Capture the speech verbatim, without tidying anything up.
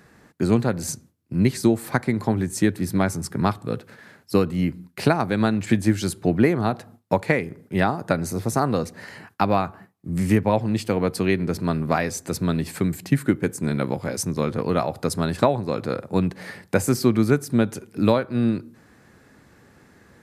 Gesundheit ist nicht so fucking kompliziert, wie es meistens gemacht wird. So, die, klar, wenn man ein spezifisches Problem hat, okay, ja, dann ist das was anderes. Aber wir brauchen nicht darüber zu reden, dass man weiß, dass man nicht fünf Tiefkühlpizzen in der Woche essen sollte oder auch, dass man nicht rauchen sollte. Und das ist so, du sitzt mit Leuten